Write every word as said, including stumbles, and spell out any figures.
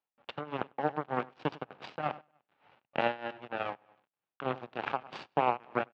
turn it over where it sits with itself and, you know, goes into hot stall